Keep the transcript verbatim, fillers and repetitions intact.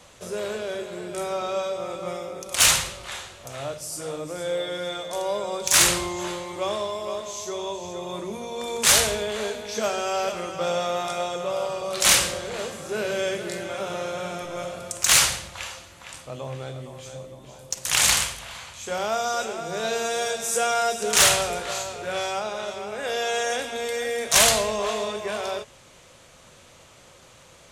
عصر عاشورا شروع کربلا زینب سلام علیکم شرح صدرش در